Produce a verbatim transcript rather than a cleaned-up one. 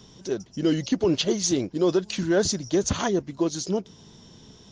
You know, you keep on chasing. You know, that curiosity gets higher because it's not